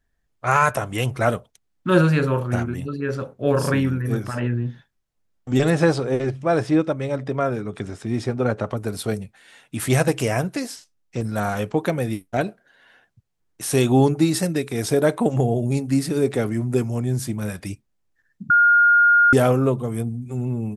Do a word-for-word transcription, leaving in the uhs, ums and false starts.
Ah, también, claro. No, eso sí es horrible, eso También. sí es Sí, horrible, me es. parece. Bien es eso, es parecido también al tema de lo que te estoy diciendo, las etapas del sueño. Y fíjate que antes, en la época medieval, según dicen de que ese era como un indicio de que había un demonio encima de ti. Diablo, que había un, un